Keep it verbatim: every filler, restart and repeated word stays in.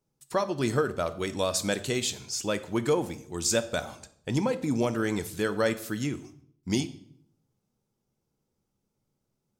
Probably heard about weight loss medications like Wegovy or Zepbound, and you might be wondering if they're right for you. Meet